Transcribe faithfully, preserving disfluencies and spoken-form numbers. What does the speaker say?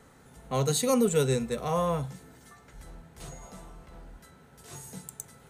아, 나 시간도 줘야 되는데. 아